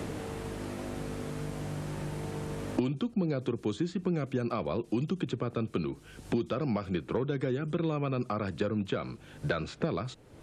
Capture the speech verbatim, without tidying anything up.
Untuk mengatur posisi pengapian awal untuk kecepatan penuh, putar magnet roda gaya berlawanan arah jarum jam dan setelah